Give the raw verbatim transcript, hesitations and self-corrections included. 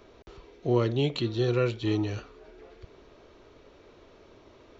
у аники день рождения